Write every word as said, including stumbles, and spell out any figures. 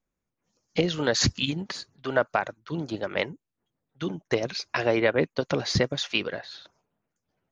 És un esquinç d'una part d'un lligament d'un terç a gairebé totes les seves fibres.